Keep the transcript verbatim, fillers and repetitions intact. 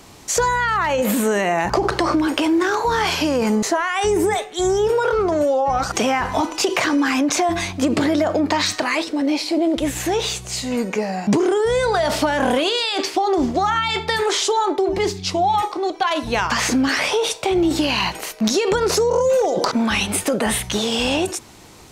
Scheiße! Guck doch mal genauer hin. Scheiße, immer noch. Der Optiker meinte, die Brille unterstreicht meine schönen Gesichtszüge. Brille verrät von weitem schon, du bist чокнутая. Was mache ich denn jetzt? Geben zurück. Meinst du, das geht?